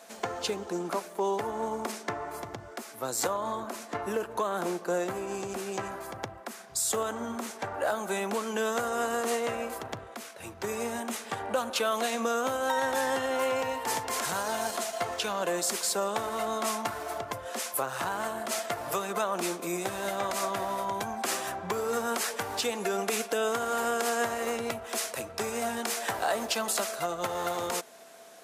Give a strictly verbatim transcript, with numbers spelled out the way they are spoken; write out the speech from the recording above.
trên từng góc phố, và gió lướt qua hàng cây. Xuân đang về muôn nơi, thành Tuyên đón chào ngày mới. Hát cho đời sức sống, và hát với bao niềm yêu. Bước trên đường đi tới thành Tuyên, anh trong sắc hồng.